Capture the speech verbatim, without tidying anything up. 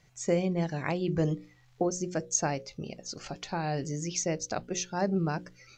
Zähne reiben, oh, sie verzeiht mir, so fatal sie sich selbst auch beschreiben mag,